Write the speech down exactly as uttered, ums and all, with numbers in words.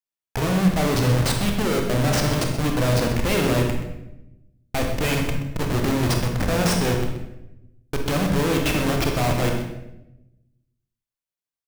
when I was a speaker or a message to people, I was like, hey, like, I think what we're doing is fantastic, but don't worry too much about, like,